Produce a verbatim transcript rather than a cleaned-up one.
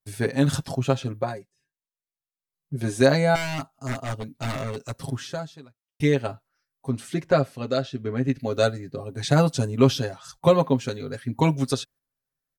ואין לך תחושה של בית. וזה היה התחושה של הקרע, קונפליקט ההפרדה שבאמת התמודדתי איתו, הרגשה הזאת שאני לא שייך, כל מקום שאני הולך, עם כל קבוצה ש...